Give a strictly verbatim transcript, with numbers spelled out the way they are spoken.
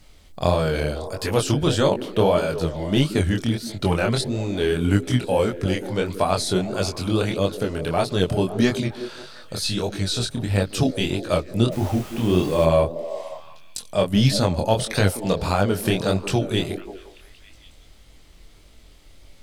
Og, øh, og det var super sjovt. Det var altså mega hyggeligt. Det var nærmest en øh, lykkeligt øjeblik mellem far og søn. Altså, det lyder helt åndssvagt, men det var sådan noget, jeg prøvede virkelig at sige, okay, så skal vi have to æg, og ned på huk, du ved, og, og vise ham på opskriften og pege med fingeren to æg.